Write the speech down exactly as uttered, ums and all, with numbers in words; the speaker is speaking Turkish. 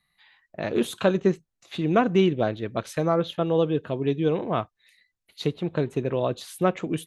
E, üst kalite filmler değil bence. Bak senaryosu falan olabilir kabul ediyorum ama çekim kaliteleri o açısından çok üst